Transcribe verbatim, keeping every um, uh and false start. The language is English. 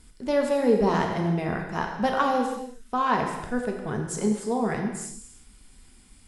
They're very bad in America, but I've five perfect ones in Florence.